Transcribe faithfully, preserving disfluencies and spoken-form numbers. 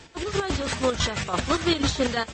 Radyosinin şeffaflık verilişinde